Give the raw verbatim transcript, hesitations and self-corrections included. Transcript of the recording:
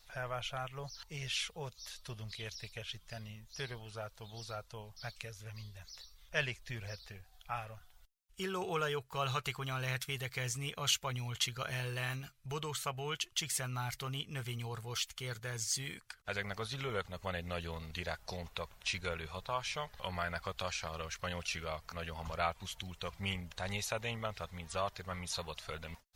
felvásárló, és ott tudunk értékesíteni tőlőbúzától, búzától megkezdve mindent. Elég tűrhető áron. Illóolajokkal hatékonyan lehet védekezni a spanyol csiga ellen. Bodó Szabolcs csíkszentmártoni növényorvost kérdezzük. Ezeknek az illóolajoknak van egy nagyon direkt kontakt csigaölő hatása, amelynek hatására a spanyol csigák nagyon hamar elpusztultak, mind tenyészedényben, tehát mind zárt térben, mind szabadföldön.